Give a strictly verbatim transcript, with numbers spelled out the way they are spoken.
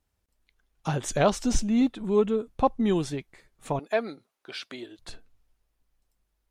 Als erstes Lied wurde "Pop Music" von M gespielt.